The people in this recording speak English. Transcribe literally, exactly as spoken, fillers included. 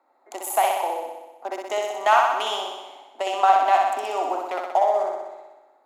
the cycle, but it does not mean they might not deal with their own